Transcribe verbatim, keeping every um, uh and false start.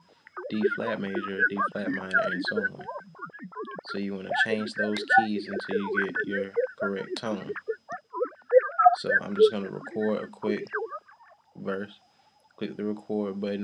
D flat major, D flat minor, and so on. So you want to change those keys until you get your correct tone. So I'm just going to record a quick verse. Click the record button